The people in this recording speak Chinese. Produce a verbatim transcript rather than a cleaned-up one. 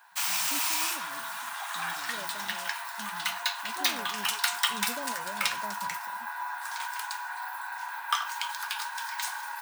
是相对而言吧。有道理。嗯，那你你你知道美国哪个大城市？